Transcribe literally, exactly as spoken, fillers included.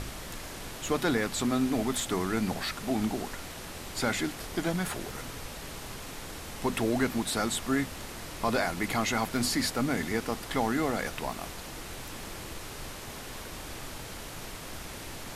Så att det lät som en något större norsk bondgård. Särskilt det där med fåren. På tåget mot Salisbury hade Albie kanske haft en sista möjlighet att klargöra ett och annat.